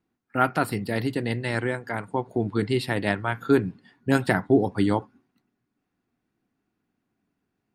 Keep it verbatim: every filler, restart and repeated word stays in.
รัฐตัดสินใจที่จะเน้นในเรื่องการควบคุมพื้นที่ชายแดนมากขึ้น เนื่องจากผู้อพยพ